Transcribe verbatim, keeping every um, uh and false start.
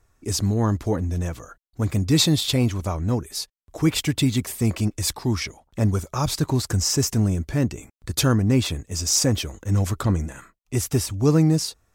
is more important than ever. When conditions change without notice, quick strategic thinking is crucial. And with obstacles consistently impending, determination is essential in overcoming them. It's this willingness,